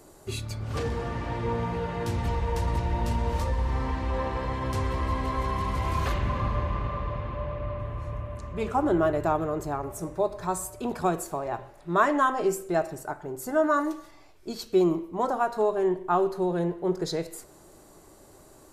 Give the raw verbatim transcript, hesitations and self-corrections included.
nicht. Willkommen, meine Damen und Herren, zum Podcast Im Kreuzfeuer. Mein Name ist Beatrice Acklin-Zimmermann. Ich bin Moderatorin, Autorin und Geschäftsführerin